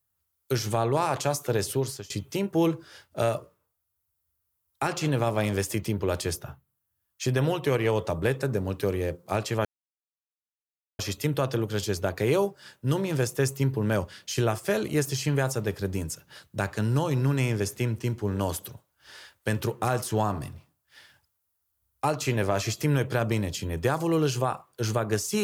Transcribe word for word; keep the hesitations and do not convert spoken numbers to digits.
își va lua această resursă și timpul, uh, altcineva va investi timpul acesta. Și de multe ori e o tabletă, de multe ori e altceva și știm toate lucrurile acestea. Dacă eu nu-mi investesc timpul meu, și la fel este și în viața de credință, dacă noi nu ne investim timpul nostru pentru alți oameni, altcineva, și știm noi prea bine cine, diavolul își va, își va găsi